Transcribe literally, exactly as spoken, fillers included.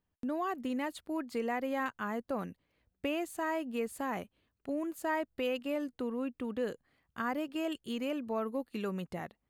ᱱᱚᱣᱟ ᱫᱤᱱᱟᱡᱽᱯᱩᱨ ᱡᱤᱞᱟ ᱨᱮᱭᱟᱜ ᱟᱭᱚᱛᱚᱱ ᱯᱮ ᱥᱟᱭ ᱜᱮᱥᱟᱭ ᱯᱩᱱ ᱥᱟᱭ ᱯᱮᱜᱮᱞ ᱛᱩᱨᱩᱭ ᱴᱩᱰᱟᱹᱜ ᱟᱨᱮ ᱜᱮᱞ ᱤᱨᱟᱹᱞ ᱵᱚᱨᱜᱚ ᱠᱤᱞᱳᱢᱤᱴᱟᱨ ᱾